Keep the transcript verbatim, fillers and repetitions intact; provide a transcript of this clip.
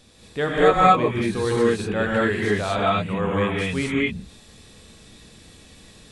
There are probably swords and dark archers in Norway and Sweden.